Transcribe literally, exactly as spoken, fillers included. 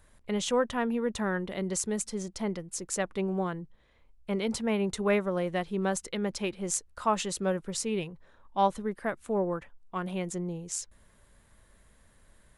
In a short time he returned, and dismissed his attendants excepting one, and intimating to Waverley that he must imitate his cautious mode of proceeding, all three crept forward on hands and knees.